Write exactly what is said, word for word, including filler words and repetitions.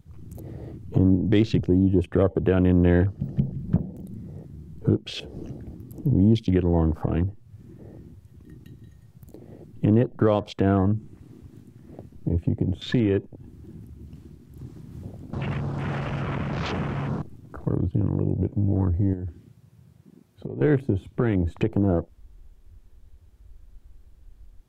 And basically you just drop it down in there. Oops. We used to get along fine. And it drops down, if you can see it. Close in a little bit more here. So there's the spring sticking up.